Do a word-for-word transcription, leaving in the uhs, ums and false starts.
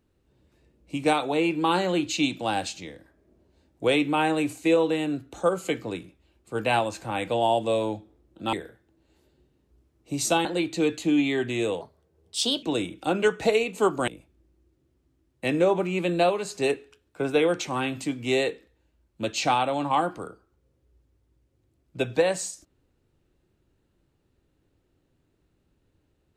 He got Wade Miley cheap last year. Wade Miley filled in perfectly for Dallas Keuchel, although not here. He signed Lee to a two-year deal. Cheaply, underpaid for Brandy. And nobody even noticed it because they were trying to get Machado and Harper. The best